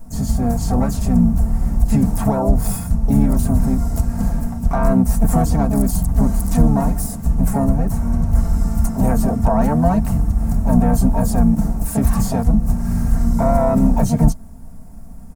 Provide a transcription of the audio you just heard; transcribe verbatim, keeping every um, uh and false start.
It's a Celestion G twelve E or something. And the first thing I do is put two mics in front of it. There's a Beyer mic and there's an S M fifty-seven. Um, as you can see,